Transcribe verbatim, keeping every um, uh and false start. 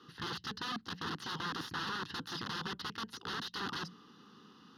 befürchtete, die Finanzierung des neunundvierzig Euro Tickets und den Aus